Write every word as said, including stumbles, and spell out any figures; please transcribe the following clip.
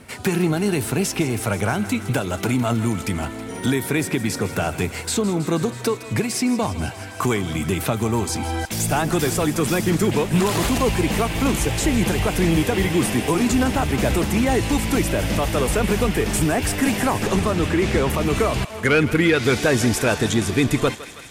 per rimanere fresche e fragranti dalla prima all'ultima. Le fresche biscottate sono un prodotto Grissin Bon, quelli dei favolosi. Stanco del solito snack in tubo? Nuovo tubo Cric Croc Plus. Scegli tra i quattro inimitabili gusti: original paprika, tortilla e puff twister. Portalo sempre con te. Snacks Cric Croc. O fanno cric o fanno croc. Grand Prix Advertising Strategies ventiquattro